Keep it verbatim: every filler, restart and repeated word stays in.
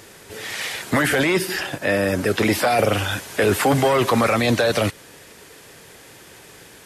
Muy feliz eh, de utilizar el fútbol como herramienta de transformación.